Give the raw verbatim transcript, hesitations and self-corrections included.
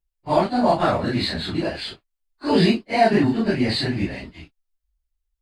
portano a parole di senso diverso. Così è avvenuto per gli esseri viventi.